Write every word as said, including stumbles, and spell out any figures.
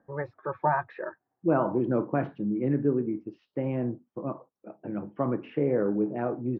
risk for fracture. Well, there's no question. The inability to stand, from, you know, from a chair without using